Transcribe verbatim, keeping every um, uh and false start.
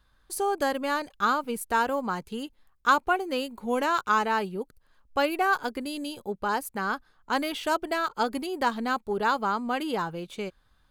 દિવસો દરમિયાન આ વિસ્તારોમાંથી આપણને ઘોડાઆરાયુક્ત પૈડા અગ્નિની ઉપાસના અને શબના અગ્નિદાહના પુરાવા મળી આવે છે.